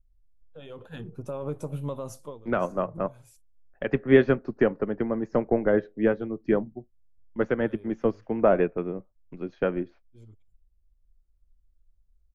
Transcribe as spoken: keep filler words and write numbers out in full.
Ok, ok. Porque eu estava a ver que estavas-me a dar Não, spoilers. não, não. É tipo viajante do tempo. Também tem uma missão com um gajo que viaja no tempo, mas também é Ok, tipo missão ok. secundária, tá a ver? Não sei se já viste. Juro.